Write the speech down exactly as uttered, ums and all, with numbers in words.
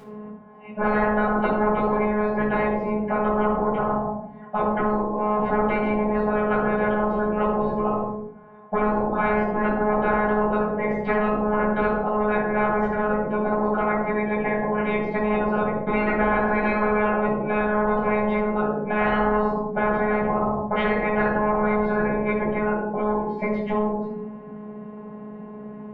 പക്ഷേ എന്റെ നോർമൽ യൂസറിലേക്ക് കിട്ടിയത് ഒരു സിക്സ് ടു